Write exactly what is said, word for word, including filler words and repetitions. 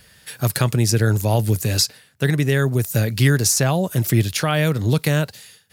of companies that are involved with this. They're going to be there with uh, gear to sell and for you to try out and look at.